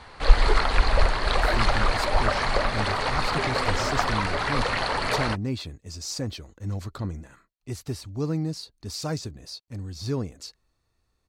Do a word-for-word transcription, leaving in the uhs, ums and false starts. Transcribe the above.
Obstacles consisting in your thinking, determination is essential in overcoming them. It's this willingness, decisiveness, and resilience